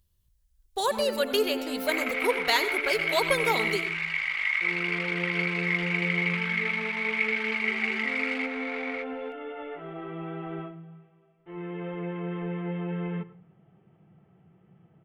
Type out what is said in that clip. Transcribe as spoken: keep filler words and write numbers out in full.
పోటీ వడ్డీ రేట్లు ఇవ్వనందుకు బ్యాంకుపై కోపంగా ఉంది.